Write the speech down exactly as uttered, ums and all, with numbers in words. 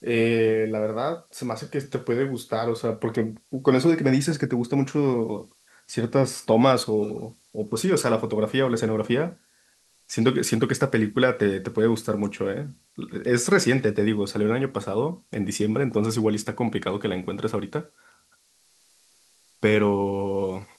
Eh, la verdad, se me hace que te puede gustar, o sea, porque con eso de que me dices que te gusta mucho ciertas tomas o, o pues sí, o sea, la fotografía o la escenografía, siento que, siento que esta película te, te puede gustar mucho, ¿eh? Es reciente, te digo, salió el año pasado, en diciembre, entonces igual está complicado que la encuentres ahorita, pero